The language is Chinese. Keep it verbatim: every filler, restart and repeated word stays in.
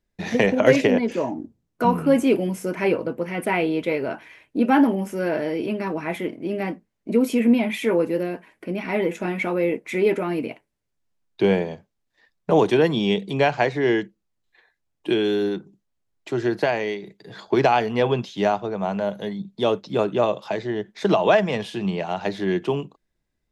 除除非是而且那种高科嗯。技公司，他有的不太在意这个。一般的公司，呃应该我还是应该，尤其是面试，我觉得肯定还是得穿稍微职业装一点。对，那我觉得你应该还是，呃，就是在回答人家问题啊，或干嘛呢？呃，要要要，还是是老外面试你啊，还是中